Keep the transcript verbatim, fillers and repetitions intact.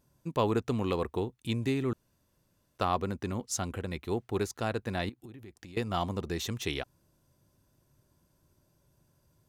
പൗരത്വമുള്ളവർക്കോ ഇന്ത്യയിലുള്ള സ്ഥാപനത്തിനോ സംഘടനയ്ക്കോ പുരസ്കാരത്തിനായി ഒരു വ്യക്തിയെ നാമനിർദ്ദേശം ചെയ്യാം.